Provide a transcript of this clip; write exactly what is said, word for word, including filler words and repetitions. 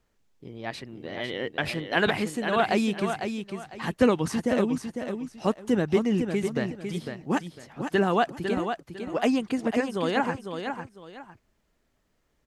يعني عشان يعني عشان انا بحس ان هو اي كذب اي كذب حتى لو بسيطه قوي حط ما بين الكذبه دي وقت، حط لها وقت كده، وايا كذبه كانت صغيره صغيره